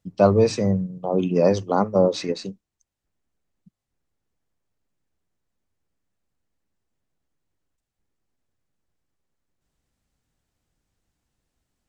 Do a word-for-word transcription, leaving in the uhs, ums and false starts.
y tal vez en habilidades blandas y así.